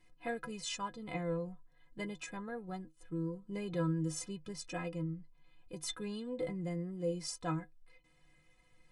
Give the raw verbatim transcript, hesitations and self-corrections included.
Heracles shot an arrow, then a tremor went through Ladon, the sleepless dragon. It screamed and then lay stark.